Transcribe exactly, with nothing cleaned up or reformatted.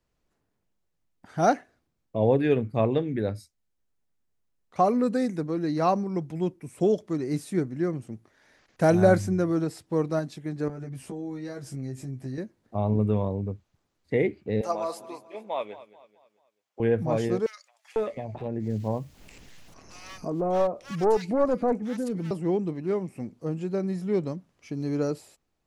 Ha? Hava diyorum karlı mı biraz? Karlı değil de böyle yağmurlu bulutlu soğuk böyle esiyor biliyor musun? Ha, Terlersin de böyle spordan çıkınca böyle bir soğuğu yersin esintiyi. anladım anladım. Şey, e, Tam maçları hasta. izliyor mu abi? UEFA'yı, Maçları Şampiyonlar Ligi'ni falan. Allah bu, bu ara takip edemedim. Biraz yoğundu biliyor musun? Önceden izliyordum. Şimdi biraz